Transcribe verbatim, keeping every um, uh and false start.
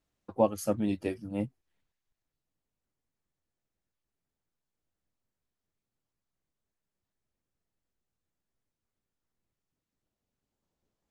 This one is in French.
À quoi ressemble une de tes journées?